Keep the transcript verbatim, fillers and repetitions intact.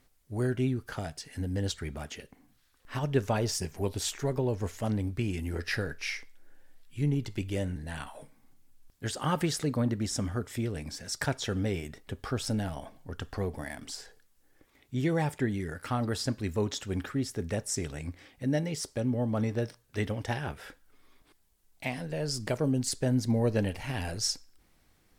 Where do you cut in the ministry budget? How divisive will the struggle over funding be in your church? You need to begin now. There's obviously going to be some hurt feelings as cuts are made to personnel or to programs. Year after year, Congress simply votes to increase the debt ceiling, and then they spend more money that they don't have. And as government spends more than it has,